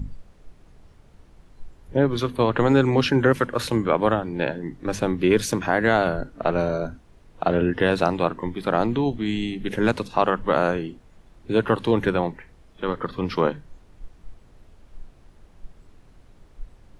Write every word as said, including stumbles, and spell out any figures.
ايوه بالظبط، هو كمان الموشن جرافيك اصلا بيبقى عباره عن يعني مثلا بيرسم حاجه على على الجهاز عنده، على الكمبيوتر عنده، وبيخليها تتحرك بقى ي- زي كرتون كده، ممكن شبه كرتون شويه.